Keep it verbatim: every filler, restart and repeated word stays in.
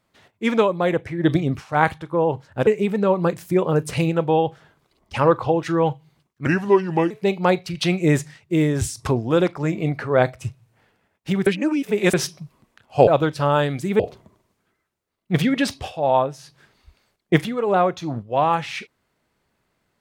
Even though it might appear to be impractical, even though it might feel unattainable, countercultural, and even though you might think my teaching is, is politically incorrect, he would renew atheist hope. Other times, even if you would just pause, if you would allow it to wash